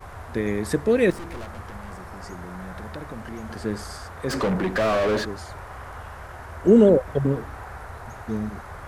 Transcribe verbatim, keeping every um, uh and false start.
De, se podría decir que la parte más difícil de unir. Tratar con clientes es, es complicado a veces. Uno, como,